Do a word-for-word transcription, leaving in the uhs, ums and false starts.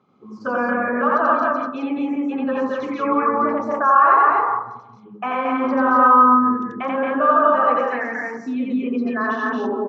So not only in industrial textile, and um, and a lot of that experience is international.